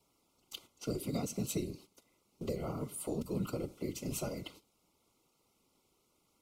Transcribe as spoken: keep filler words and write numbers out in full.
So if you guys can see, there are four gold color plates inside.